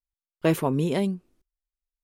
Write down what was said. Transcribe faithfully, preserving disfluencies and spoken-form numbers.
reformering